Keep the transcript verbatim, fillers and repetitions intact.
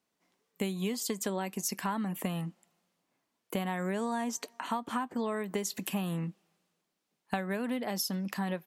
They used it like it's a common thing. Then I realized how popular this became. I wrote it as some kind of